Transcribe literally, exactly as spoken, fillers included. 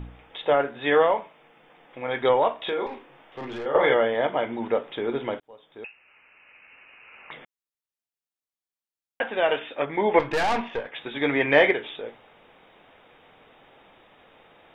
start at zero. I'm going to go up two from zero. Here I am. I've moved up two. This is my plus two. After that, it's a move of down six. This is going to be a negative six.